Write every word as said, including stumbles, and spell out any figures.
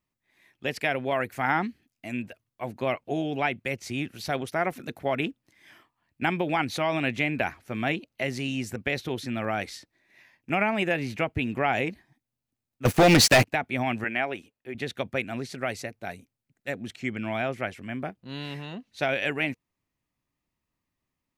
Let's go to Warwick Farm, and I've got all late bets here. So we'll start off at the quaddie. Number one, Silent Agenda for me, as he is the best horse in the race. Not only that he's dropping grade, the form is stacked up behind Vrinelli, who just got beaten in a listed race that day. That was Cuban Royale's race, remember? Mm-hmm. So it ran